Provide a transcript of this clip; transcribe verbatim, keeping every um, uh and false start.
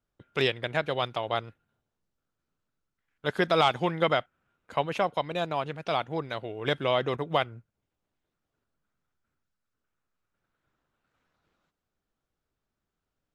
เปลี่ยนกันแทบจะวันต่อวันแล้วคือตลาดหุ้นก็แบบเขาไม่ชอบความไม่แน่นอนใช่ไหมตลาดหุ้นนะโหเรียบร้อยโดนทุกวัน